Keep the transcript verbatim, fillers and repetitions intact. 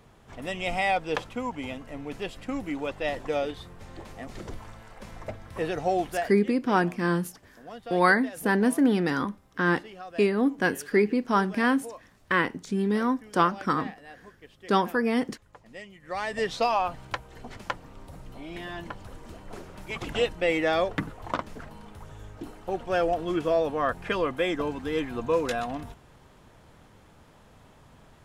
And then you have this tubing, and, and with this tubing, what that does and, is it holds that creepy podcast, or send us an email at ew that's creepy podcast at gmail dot com. Don't forget. And then you dry this off and get your dip bait out. Hopefully I won't lose all of our killer bait over the edge of the boat, Alan.